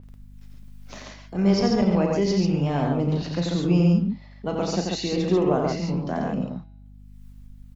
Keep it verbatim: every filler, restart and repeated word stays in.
A més, el llenguatge és lineal, mentre que sovint la percepció és global i simultània.